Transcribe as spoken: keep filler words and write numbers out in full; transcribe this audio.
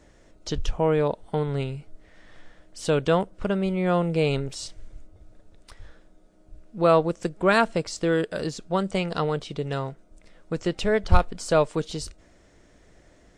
tutorial only. So don't put them in your own games. Well, with the graphics, there is one thing I want you to know. With the turret top itself, which is